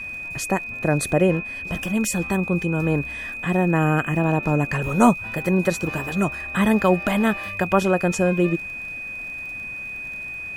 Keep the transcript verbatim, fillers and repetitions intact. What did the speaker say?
està transparent perquè anem saltant contínuament. Ara, anar, ara va la Paula Calvo, no, que tenim tres trucades, no, ara en Caupena que posa la cançó de David